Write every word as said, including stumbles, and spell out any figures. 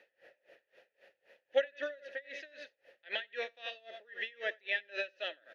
Put it through its paces. I might do a follow-up review at the end of the summer.